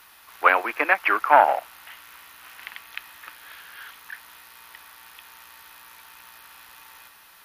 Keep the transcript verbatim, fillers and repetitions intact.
while we connect your call.